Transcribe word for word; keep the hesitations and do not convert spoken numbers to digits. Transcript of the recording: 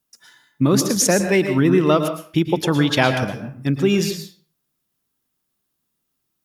Most have said they'd really love people to reach out to them. And please